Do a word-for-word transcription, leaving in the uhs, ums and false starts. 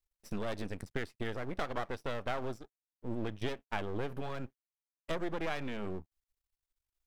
and legends and conspiracy theories. Like, we talk about this stuff. That was legit. I lived one. Everybody I knew